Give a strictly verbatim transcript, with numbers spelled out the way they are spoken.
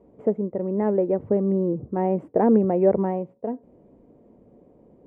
Es interminable, ella fue mi maestra, mi mayor maestra.